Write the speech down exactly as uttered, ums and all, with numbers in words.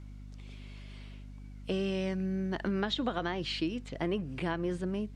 משהו ברמה האישית, אני גם יזמית,